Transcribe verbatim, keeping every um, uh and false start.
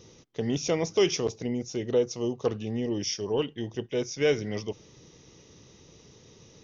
Комиссия настойчиво стремится играть свою координирующую роль и укреплять связи между